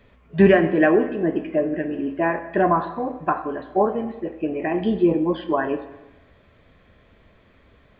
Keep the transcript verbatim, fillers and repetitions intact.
Durante la última dictadura militar trabajó bajo las órdenes del general Guillermo Suárez.